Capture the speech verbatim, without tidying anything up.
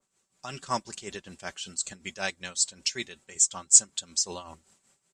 Uncomplicated infections can be diagnosed and treated based on symptoms alone.